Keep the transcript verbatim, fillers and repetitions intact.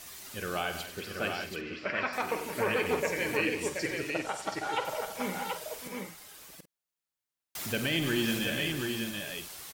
It arrives precisely. It arrives precisely. The main reason, the main reason, I